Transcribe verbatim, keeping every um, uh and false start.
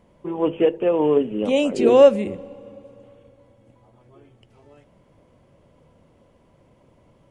Por você até hoje. Quem rapaz. te ouve?